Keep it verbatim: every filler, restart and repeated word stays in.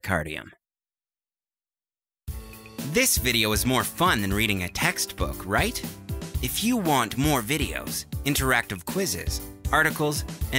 Cardium. This video is more fun than reading a textbook, right? If you want more videos, interactive quizzes, articles, and